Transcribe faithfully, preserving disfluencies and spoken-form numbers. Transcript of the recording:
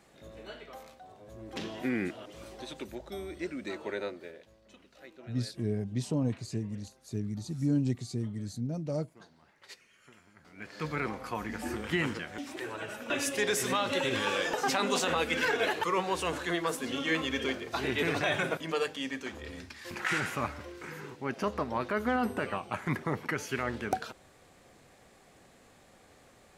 Hmm. Çok僕 L でこれなんでちょっとタイトめのやつ。Bir, bir sonraki sevgilisi, sevgilisi bir önceki sevgilisinden daha レッドブルの香りがすげえんじゃん。ステルスマーケティングじゃない。ちゃんとしたマーケティングでプロモーション含みますって右上に入れといて。今だけ入れといて。でもさ、俺ちょっと赤くなったか。なんか知らんけど。